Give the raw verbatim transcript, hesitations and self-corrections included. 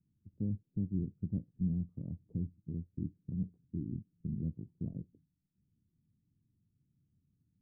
the first Soviet production aircraft capable of supersonic speeds in level flight.